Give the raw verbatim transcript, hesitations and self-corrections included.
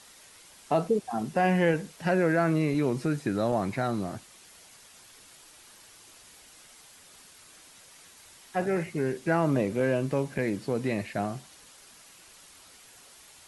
啊，对啊，但是他就让你有自己的网站嘛，他就是让每个人都可以做电商。